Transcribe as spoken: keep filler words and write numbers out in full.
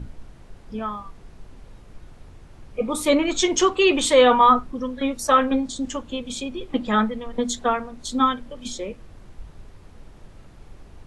Ya. E bu senin için çok iyi bir şey ama kurumda yükselmen için çok iyi bir şey değil mi? Kendini öne çıkarman için harika bir şey.